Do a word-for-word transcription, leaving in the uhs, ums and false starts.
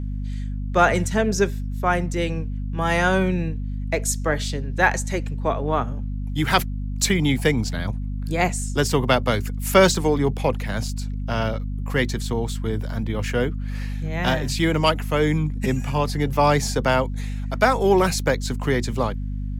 But in terms of finding my own expression, that's taken quite a while. You have two new things now. Yes. Let's talk about both. First of all, your podcast, uh, Creative Source with Andy Osho. Yeah. Uh, it's you and a microphone imparting advice about about all aspects of creative life.